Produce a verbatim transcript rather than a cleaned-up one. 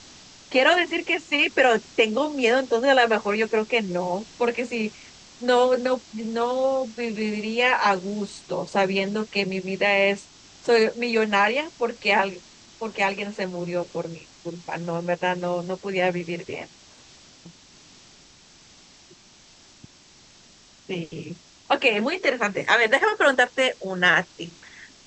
Quiero decir que sí, pero tengo miedo, entonces a lo mejor yo creo que no, porque si no, no, no viviría a gusto sabiendo que mi vida es, soy millonaria porque, al, porque alguien se murió por mi culpa. No, en verdad no, no podía vivir bien. Sí. Ok, muy interesante. A ver, déjame preguntarte una a ti.